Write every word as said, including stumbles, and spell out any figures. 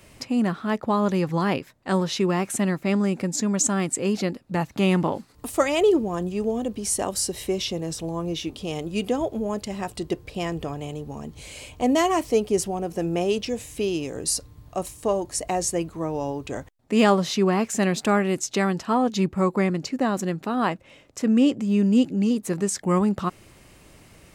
maintain a high quality of life. L S U Ag Center Family and Consumer Science Agent Beth Gamble. For anyone, you want to be self-sufficient as long as you can. You don't want to have to depend on anyone. And that, I think, is one of the major fears of folks as they grow older. The L S U Ag Center started its gerontology program in two thousand five to meet the unique needs of this growing population.